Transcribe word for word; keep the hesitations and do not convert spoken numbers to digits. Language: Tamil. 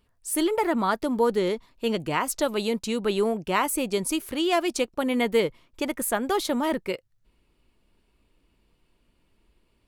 சிலிண்டரை மாத்தும்போது எங்க கேஸ் ஸ்டவ்வையும் டியூபையும் கேஸ் ஏஜென்சி ஃப்ரீயாவே செக் பண்ணினது எனக்கு சந்தோஷமா இருக்கு.